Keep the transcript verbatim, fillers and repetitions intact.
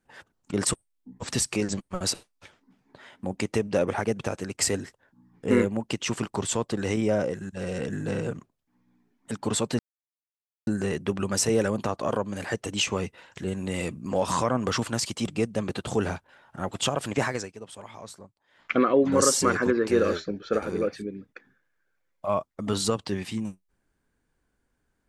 السوفت سكيلز مثلا، ممكن تبدأ بالحاجات بتاعة الإكسل. آه، امم. ممكن تشوف الكورسات اللي هي ال- ال- الكورسات الدبلوماسية لو انت هتقرب من الحتة دي شوية، لأن مؤخرا بشوف ناس كتير جدا بتدخلها. أنا ما كنتش أعرف إن في حاجة زي كده بصراحة أصلا. انا اول مره بس اسمع حاجه زي كنت كده اصلا بصراحه اه دلوقتي منك. آه، بالظبط، في